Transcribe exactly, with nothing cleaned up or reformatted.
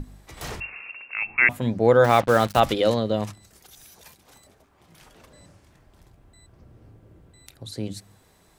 From Border Hopper on top of yellow, though. We'll see. Just